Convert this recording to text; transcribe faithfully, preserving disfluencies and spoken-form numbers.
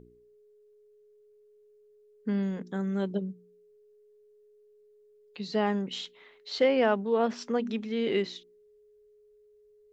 Hmm, anladım. Güzelmiş. Şey ya, bu aslında Ghibli e,